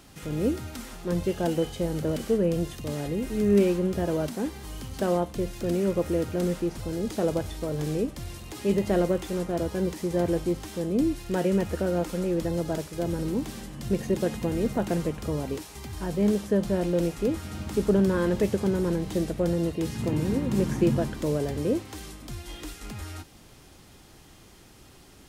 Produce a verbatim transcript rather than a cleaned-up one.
కొన్ని మంచి కలర్ వచ్చేంత వరకు వేయించుకోవాలి. ఇవి వేగిన తర్వాత స్టవ్ ఆఫ్ చేసుకొని ఒక ప్లేట్లోనే తీసుకొని చల్లబరుచుకోవాలండి. ఇది చల్లబరుచుకున్న తర్వాత మిక్సీ జార్లో తీసుకొని మరీ మెత్తగా కాకుండా ఈ విధంగా బరకగా మనము మిక్సీ పట్టుకొని పక్కన పెట్టుకోవాలి. అదే మిక్సర్ జార్లోనికి ఇప్పుడు నానబెట్టుకున్న మనం చింతపండుని తీసుకొని మిక్సీ పట్టుకోవాలండి.